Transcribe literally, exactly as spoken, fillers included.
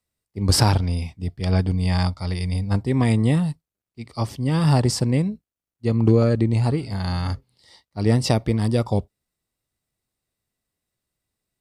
tim besar nih di Piala Dunia kali ini. Nanti mainnya kick off-nya hari Senin jam dua dini hari. Nah, kalian siapin aja kopi